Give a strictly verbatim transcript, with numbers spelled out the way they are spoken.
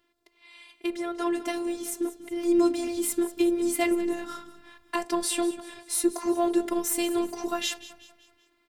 Eh bien, dans le taoïsme, l'immobilisme est mis à l'honneur. Attention, ce courant de pensée n'encourage